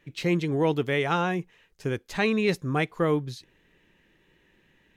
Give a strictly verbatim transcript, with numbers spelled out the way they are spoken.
changing world of A I to the tiniest microbes.